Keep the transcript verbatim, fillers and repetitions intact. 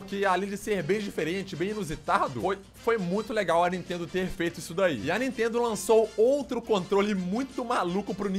que além de ser bem diferente, bem inusitado, foi, foi muito legal a Nintendo ter feito isso daí. E a Nintendo lançou outro controle muito maluco pro